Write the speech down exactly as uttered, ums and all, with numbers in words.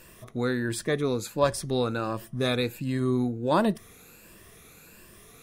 where your schedule is flexible enough that if you wanted